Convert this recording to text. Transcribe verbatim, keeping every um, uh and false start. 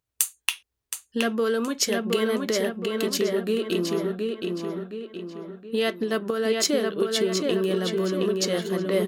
Labolo mucek gin adek kicibogi i ngom. Yat labolo acel ocung i nge labolo mucek adek.